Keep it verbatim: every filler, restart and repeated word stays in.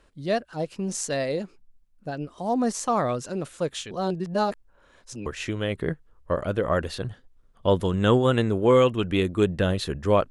Yet I can say that in all my sorrows and afflictions, I did not or shoemaker or other artisan, although no one in the world would be a good dice or draught